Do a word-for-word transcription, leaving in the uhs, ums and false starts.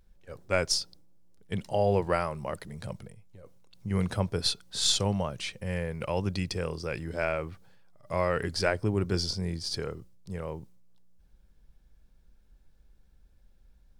Yep. That's an all-around marketing company. Yep. You encompass so much, and all the details that you have are exactly what a business needs to, you know,